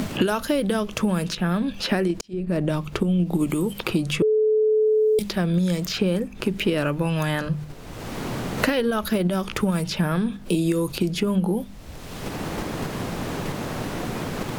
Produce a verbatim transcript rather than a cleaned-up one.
Loke dog to acham, charity ga dog to ngudo, kijo. Tamia chel, kipiera bongwen. Kai loke dog to acham, iyo kijongo.